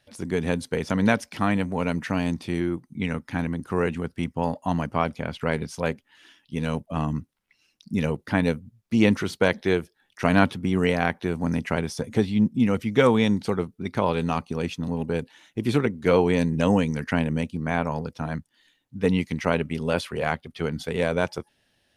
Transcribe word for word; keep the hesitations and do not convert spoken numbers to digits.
It's a good headspace. I mean, that's kind of what I'm trying to, you know, kind of encourage with people on my podcast, right? It's like, you know, um, you know, kind of be introspective, try not to be reactive when they try to say, because you, you know, if you go in sort of, they call it inoculation a little bit. If you sort of go in knowing they're trying to make you mad all the time, then you can try to be less reactive to it and say, yeah, that's a